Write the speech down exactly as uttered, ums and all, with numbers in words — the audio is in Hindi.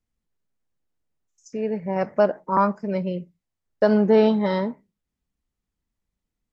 सिर है पर आंख नहीं, कंधे हैं